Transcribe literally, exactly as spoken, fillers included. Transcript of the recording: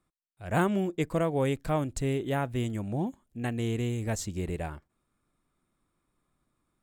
Lamu ĩkoragwo ĩ kaunti ya thĩ nyũmũ na nĩ ĩrĩ gacigĩrĩra.